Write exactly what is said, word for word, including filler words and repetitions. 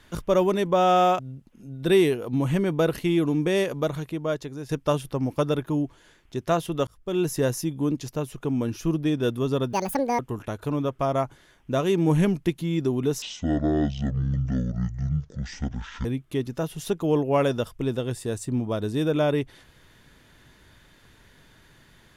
خبرونه با درې مهمه برخې لومبه برخه کې با چې سب تاسو ته مقدر کو چې تاسو د خپل سیاسي ګوند چې تاسو کوم منشور دی د دوه زره ټول ټاکنو د پاره دغه مهم ټکی د ولس سره زموږ د اوریدونکو سره شریک کې چې تاسو څه کول غواړئ د خپل دغه سیاسي مبارزې د لارې